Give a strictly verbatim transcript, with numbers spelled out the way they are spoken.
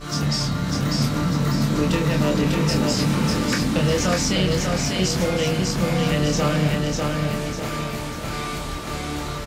We do have our differences, but as I said, as I said this morning, this morning, and as I, and as I.